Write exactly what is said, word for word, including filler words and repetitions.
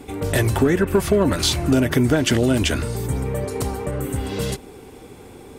and greater performance than a conventional engine.